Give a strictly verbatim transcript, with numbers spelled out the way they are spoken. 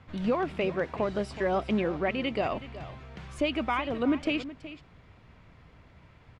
your favorite cordless drill and you're ready to go. Say goodbye to limitation.